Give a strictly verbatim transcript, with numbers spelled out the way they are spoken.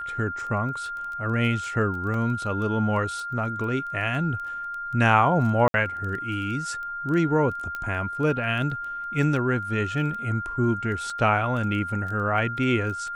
packed her trunks, arranged her rooms a little more snugly, and, now more at her ease, rewrote the pamphlet and, in the revision, improved her style and even her ideas.